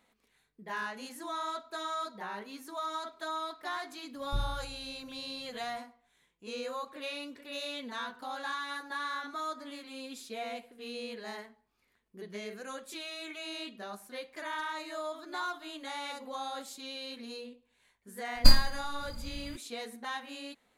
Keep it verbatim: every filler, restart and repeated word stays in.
Dali złoto, dali złoto, kadzidło i mirę. I uklękli na kolana, modlili się chwilę. Gdy wrócili do swych krajów, nowinę głosili, że narodził się Zbawiciel.